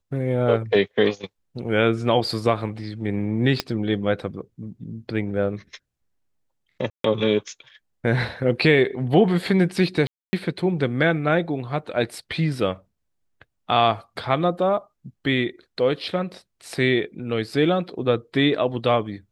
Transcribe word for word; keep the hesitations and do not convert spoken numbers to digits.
Ja, Okay, crazy. ja, das sind auch so Sachen, die mir nicht im Leben weiterbringen werden. Ohne Witz. Okay, wo befindet sich der schiefe Turm, der mehr Neigung hat als Pisa? A. Kanada, B. Deutschland, C. Neuseeland oder D. Abu Dhabi?